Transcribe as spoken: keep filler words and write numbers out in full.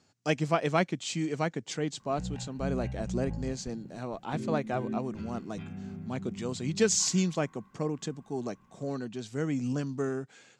like if I if I could choose if I could trade spots with somebody like athleticness and how I feel like I, I would want like Michael Joseph. He just seems like a prototypical like corner, just very limber,